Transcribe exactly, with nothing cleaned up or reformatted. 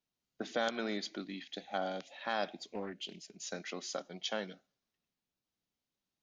The family is believed to have had its origins in central southern China.